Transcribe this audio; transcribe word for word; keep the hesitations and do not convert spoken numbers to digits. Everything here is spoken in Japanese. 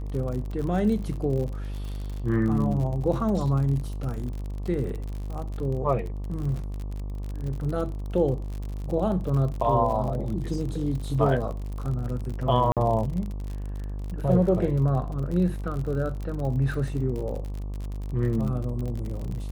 ってはいて、毎日こう、うん、あのご飯は毎日炊いて、あと、はいうんえー、と納豆ご飯と納豆をいちにちいちどは必ず食べるように、その時に、まあ、あのインスタントであっても味噌汁を、うん、あの飲むようにし